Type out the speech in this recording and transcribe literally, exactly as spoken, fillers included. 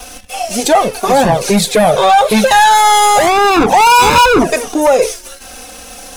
Is he drunk? Oh, he's drunk. Oh, he's... No! Oh! Oh! Good boy.